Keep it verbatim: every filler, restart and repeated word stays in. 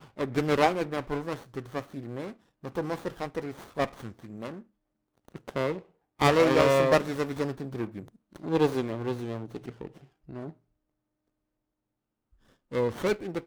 generalnie jak miałem porównać te dwa filmy, no to Monster Hunter jest słabszym filmem. Okej. Okay. Ale ja jestem bardziej zawiedziony tym drugim. No rozumiem, rozumiem, o co ci chodzi. No. Shape in the